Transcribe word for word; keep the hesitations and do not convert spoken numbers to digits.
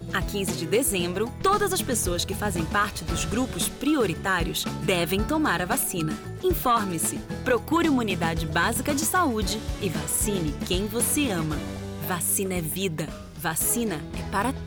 A quinze de dezembro, todas as pessoas que fazem parte dos grupos prioritários devem tomar a vacina. Informe-se, procure uma unidade básica de saúde e vacine quem você ama. Vacina é vida. Vacina é para